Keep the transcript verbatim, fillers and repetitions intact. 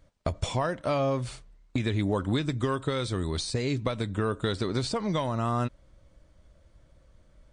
a part of either he worked with the Gurkhas or he was saved by the Gurkhas. There, there's something going on.